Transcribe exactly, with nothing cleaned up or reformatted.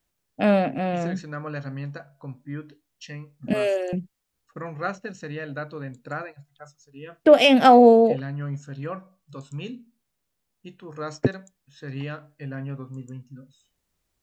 Mm, Y mm, seleccionamos la herramienta Compute Chain Raster. อืม From raster sería el dato de entrada, en este caso sería ตัวเองเอา el año inferior, dos mil, y tu raster sería el año dos mil veintidós.